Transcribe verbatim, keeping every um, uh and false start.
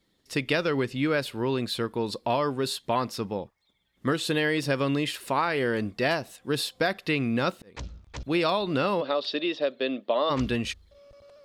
together with U S ruling circles, are responsible. Mercenaries have unleashed fire and death, respecting nothing. We all know how cities have been bombed and sh-